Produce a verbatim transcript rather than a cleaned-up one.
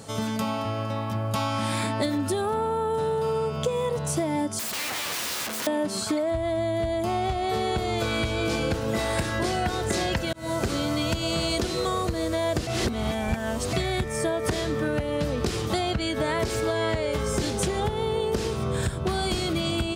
And don't get attached to the shade. We're all taking what we need, a moment at a smash. It's all temporary, baby, that's life. So take what you need.